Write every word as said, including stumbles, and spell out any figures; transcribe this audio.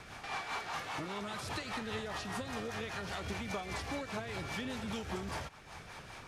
Maar door een uitstekende reactie van de Hupprekkers uit de rebound scoort hij het winnende doelpunt.